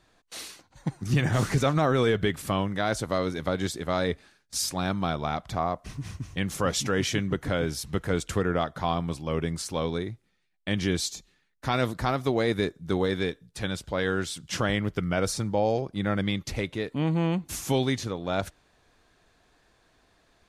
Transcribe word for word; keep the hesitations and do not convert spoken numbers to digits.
You know, because I'm not really a big phone guy. So if I was, if I just, if I slam my laptop in frustration because because twitter dot com was loading slowly, and just kind of kind of the way that the way that tennis players train with the medicine ball, you know what I mean? Take it mm-hmm. fully to the left.